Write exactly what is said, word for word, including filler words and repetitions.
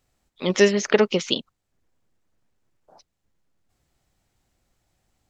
Entonces creo que sí.